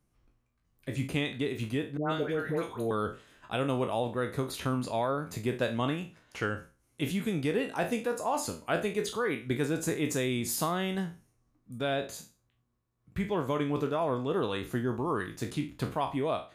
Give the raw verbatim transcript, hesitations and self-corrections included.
if you can't get, if you get non-Greg Koch, or I don't know what all of Greg Koch's terms are to get that money. Sure. If you can get it, I think that's awesome. I think it's great because it's a, it's a sign that people are voting with their dollar literally for your brewery to keep to prop you up.